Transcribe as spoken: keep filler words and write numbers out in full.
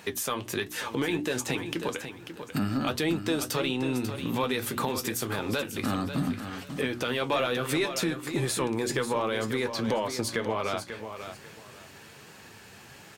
samtidigt. Om jag inte ens tänker på det. Mm. Att jag inte ens tar in vad det är för konstigt som händer. Liksom. Mm. Utan jag bara, jag vet hur, hur sången ska vara, jag vet hur basen ska vara.